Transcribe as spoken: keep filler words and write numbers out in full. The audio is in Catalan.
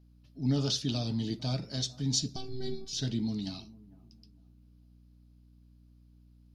Una desfilada militar és principalment cerimonial.